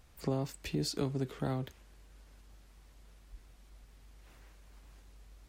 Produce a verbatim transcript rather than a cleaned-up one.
The laugh pierced over the crowd.